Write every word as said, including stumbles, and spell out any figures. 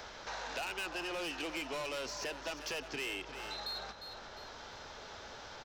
Damjan Danilović, drugi gol, sedam četiri.